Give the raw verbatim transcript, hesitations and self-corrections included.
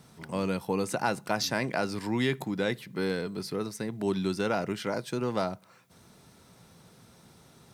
آره خلاصه از قشنگ از روی کودک به به صورت مثلا یه بولدوزر عروش رد شده و